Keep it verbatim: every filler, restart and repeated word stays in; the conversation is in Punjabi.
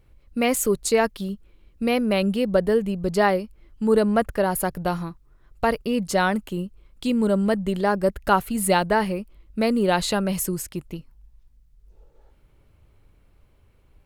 ਮੈਂ ਸੋਚਿਆ ਕੀ ਮੈਂ ਮਹਿੰਗੇ ਬਦਲ ਦੀ ਬਜਾਏ ਮੁਰੰਮਤ ਕਰਾ ਸਕਦਾ ਹਾਂ, ਪਰ ਇਹ ਜਾਣ ਕੇ ਕੀ ਮੁਰੰਮਤ ਦੀ ਲਾਗਤ ਕਾਫ਼ੀ ਜ਼ਿਆਦਾ ਹੈ, ਮੈਂ ਨਿਰਾਸ਼ਾ ਮਹਿਸੂਸ ਕੀਤੀ।